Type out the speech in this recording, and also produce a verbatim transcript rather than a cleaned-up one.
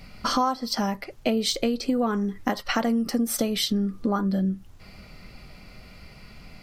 Heart attack, aged eighty-one, at Paddington Station, London.